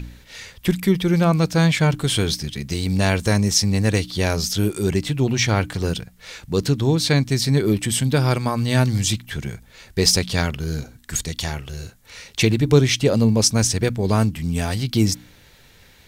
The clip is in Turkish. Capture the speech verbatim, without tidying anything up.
Türk kültürünü anlatan şarkı sözleri, deyimlerden esinlenerek yazdığı öğreti dolu şarkıları, Batı-Doğu sentezini ölçüsünde harmanlayan müzik türü, bestekarlığı, güftekarlığı, Çelebi Barış diye anılmasına sebep olan dünyayı gez